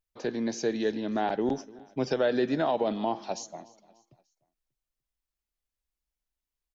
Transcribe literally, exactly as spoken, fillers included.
قاتلین سریالی معروف متولدین آبان ماه هستند.